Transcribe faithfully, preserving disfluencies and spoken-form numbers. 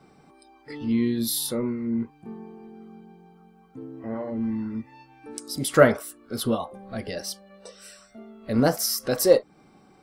Could use some um, some strength as well, I guess. And that's that's it.